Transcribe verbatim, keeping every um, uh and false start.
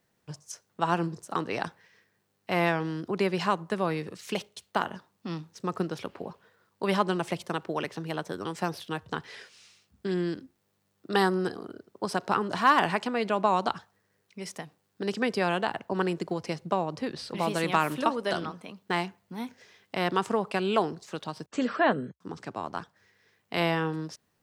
varmt, Andrea. Um, och det vi hade var ju fläktar mm. som man kunde slå på. Och vi hade de där fläktarna på liksom hela tiden. Och fönstren öppna. Mm. Men och så här, på and- här, här kan man ju dra och bada. Just det. Men det kan man ju inte göra där. Om man inte går till ett badhus och det badar i varmt vatten. Flod eller någonting? Nej. Nej. Eh, man får åka långt för att ta sig till sjön om man ska bada. Eh,